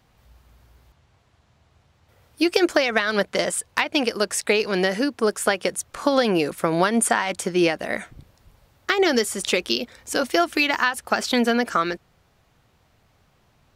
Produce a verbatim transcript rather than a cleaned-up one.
You can play around with this. I think it looks great when the hoop looks like it's pulling you from one side to the other. I know this is tricky, so feel free to ask questions in the comments.